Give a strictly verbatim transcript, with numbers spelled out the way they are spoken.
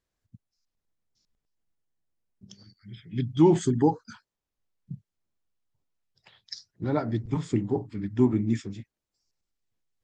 بتدوب في البق. لا لا، بتدوب في البق، بتدوب النيفه دي.